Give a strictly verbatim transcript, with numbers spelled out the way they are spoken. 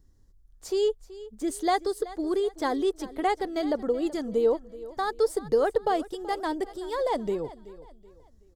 छी, जिसलै तुस पूरी चाल्ली चिक्कड़ै कन्नै लबड़ोई जंदे ओ तां तुस डर्ट बाइकिंग दा नंद कि'यां लैंदे ओ?